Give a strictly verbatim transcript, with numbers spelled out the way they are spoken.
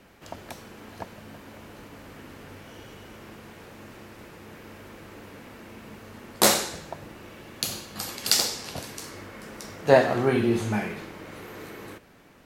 Then a reed is made.